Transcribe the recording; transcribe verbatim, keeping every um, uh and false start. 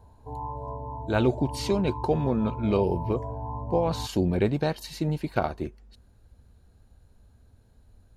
La locuzione common law può assumere diversi significati.